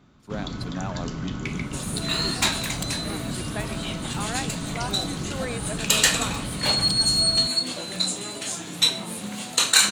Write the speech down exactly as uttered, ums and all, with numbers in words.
Round, so now I would be exciting. All right, lots of stories under those fun.